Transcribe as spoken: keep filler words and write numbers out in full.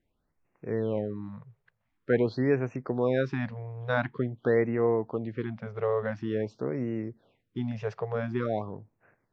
Em, pero sí, es así como de hacer un narco imperio con diferentes drogas y esto, y inicias como desde abajo.